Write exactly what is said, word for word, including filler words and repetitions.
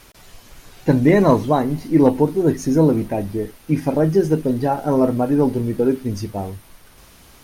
També en els banys i la porta d'accés a l'habitatge, i ferratges de penjar en l'armari del dormitori principal.